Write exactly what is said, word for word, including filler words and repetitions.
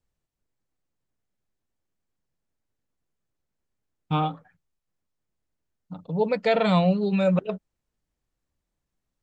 हाँ, वो मैं कर रहा हूँ, वो मैं मतलब